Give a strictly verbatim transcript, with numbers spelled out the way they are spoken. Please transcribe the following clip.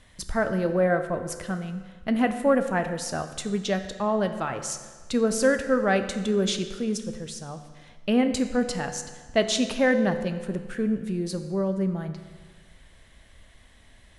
was partly aware of what was coming, and had fortified herself to reject all advice, to assert her right to do as she pleased with herself, and to protest that she cared nothing for the prudent views of worldly minded.